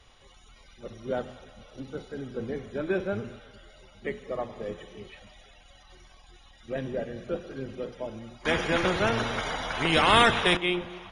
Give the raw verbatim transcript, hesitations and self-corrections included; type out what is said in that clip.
But we are interested in the next generation, take care of the education. When we are interested in the next generation, we are taking